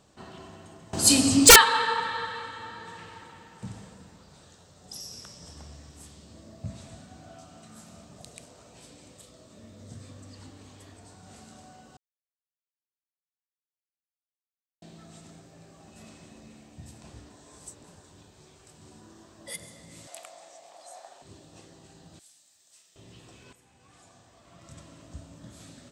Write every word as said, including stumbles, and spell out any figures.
시작!